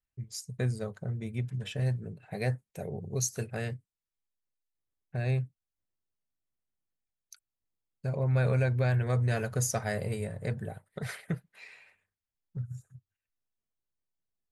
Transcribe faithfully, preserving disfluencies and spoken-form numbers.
مستفزة، وكان بيجيب مشاهد من حاجات وسط الحياة. أي. لا، وما يقولك بقى إنه مبني على قصة حقيقية، ابلع.